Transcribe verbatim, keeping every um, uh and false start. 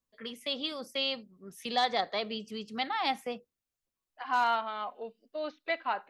लकड़ी से ही उसे सिला जाता है बीच बीच में ना ऐसे। हाँ हाँ, उ- तो उस पे खाते